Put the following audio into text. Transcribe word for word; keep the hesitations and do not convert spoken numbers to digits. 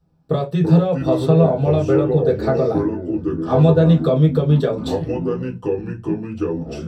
ପ୍ରତିଥର ଫସଲ ଅମଳ ବେଳକୁ ଦେଖାଗଲା ଆମଦାନୀ କମି କମି ଯାଉଛି।